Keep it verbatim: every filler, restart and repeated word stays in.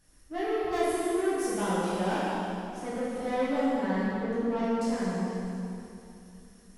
Very pleasant woods about here, said the fair young man with the white tongue.